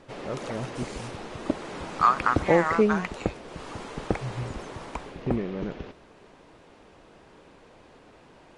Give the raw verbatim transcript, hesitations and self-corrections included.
Okay. Oh, I'm here. Okay. I'm back. Mm-hmm. Give me a minute.